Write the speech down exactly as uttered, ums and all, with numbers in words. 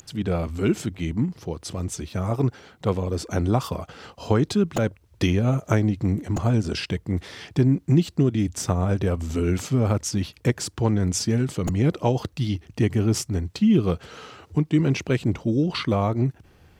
wieder Wölfe geben, vor zwanzig Jahren, da war das ein Lacher. Heute bleibt der einigen im Halse stecken. Denn nicht nur die Zahl der Wölfe hat sich exponentiell vermehrt, auch die der gerissenen Tiere. Und dementsprechend hoch schlagen